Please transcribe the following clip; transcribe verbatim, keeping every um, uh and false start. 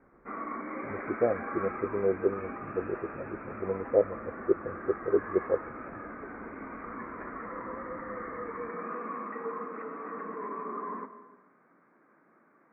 Мы считаем, что необходимо в дальнейшем работать над этим гуманитарным аспектом сектора безопасности.